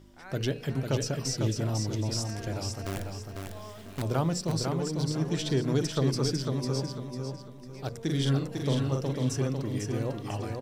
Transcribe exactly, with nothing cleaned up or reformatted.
Takže edukace je jediná možnost, která tady je. Nad rámec toho si dovolím zmínit ještě jednu věc, k tomu, co si zmínil. Activision v tomhletom incidentu věděl, ale